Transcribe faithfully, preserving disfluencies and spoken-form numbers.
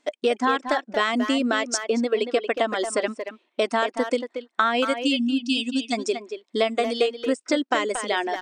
യഥാർത്ഥ bandy match എന്ന് വിളിക്കപ്പെട്ട മത്സരം യഥാർത്ഥത്തിൽ ആയിരത്തി എണ്ണൂറ്റി എഴുപത്തി അഞ്ചിൽ ലണ്ടനിലെ ക്രിസ്റ്റൽ പാലസിലാണ്